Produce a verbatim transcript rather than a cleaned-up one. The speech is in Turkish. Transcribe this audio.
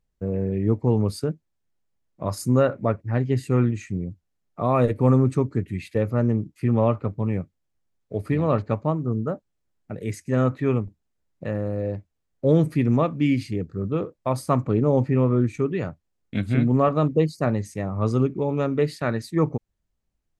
e, yok olması. Aslında bak herkes şöyle düşünüyor. Aa, ekonomi çok kötü işte efendim, firmalar kapanıyor. O Evet. firmalar kapandığında hani eskiden atıyorum eee on firma bir işi yapıyordu. Aslan payını on firma bölüşüyordu ya. Hı Şimdi hı. bunlardan beş tanesi, yani hazırlıklı olmayan beş tanesi yok.